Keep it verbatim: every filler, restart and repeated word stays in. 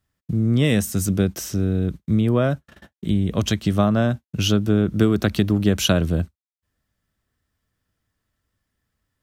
nie jest zbyt miłe i oczekiwane, żeby były takie długie przerwy.